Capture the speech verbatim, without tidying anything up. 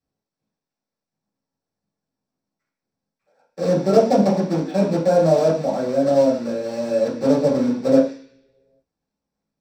الدراسة أنت كنت بتحب فيها مواد معينة ولا الدراسة بالنسبة لك